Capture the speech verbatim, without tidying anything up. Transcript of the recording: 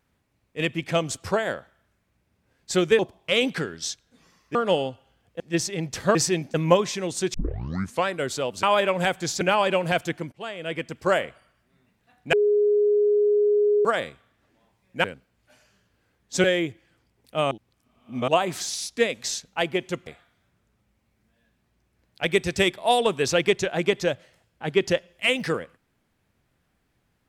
and it becomes prayer. So this anchors internal, this internal, this emotional situation. We find ourselves, now I don't have to, so now I don't have to complain, I get to pray. Now pray. Now, so they, uh, my life stinks, I get to pray. I get to take all of this, I get to, I get to, I get to anchor it.